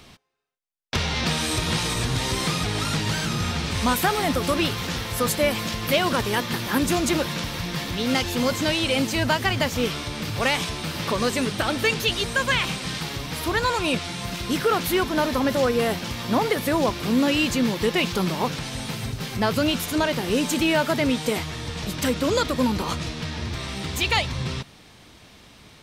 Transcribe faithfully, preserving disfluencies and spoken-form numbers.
政宗とトビー、そしてゼオが出会ったダンジョンジム、みんな気持ちのいい連中ばかりだし、俺このジム断然気に入ったぜ。それなのにいくら強くなるためとはいえ、なんでゼオはこんないいジムを出て行ったんだ？謎に包まれた エイチディー アカデミーって一体どんなとこなんだ？次回